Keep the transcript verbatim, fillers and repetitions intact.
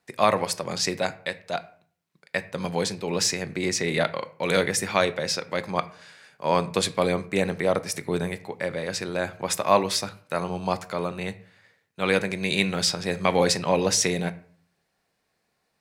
arvostavan sitä, että, että mä voisin tulla siihen biisiin ja oli oikeasti haipeissa, vaikka mä oon tosi paljon pienempi artisti kuitenkin kuin Eve ja silleen vasta alussa täällä mun matkalla, niin ne oli jotenkin niin innoissaan siitä, että mä voisin olla siinä